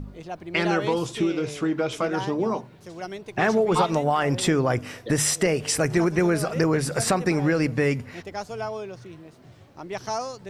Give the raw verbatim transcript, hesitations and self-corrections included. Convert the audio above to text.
And they're both two of the three best fighters in the world. And what was on the line too, like the stakes, like there, there was there was something really big.